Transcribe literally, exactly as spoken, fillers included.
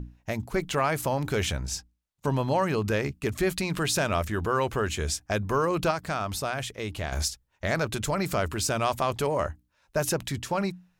and quick-dry foam cushions. For Memorial Day, get fifteen percent off your Burrow purchase at burrow.com slash ACAST and up to twenty-five percent off outdoor. That's up to twenty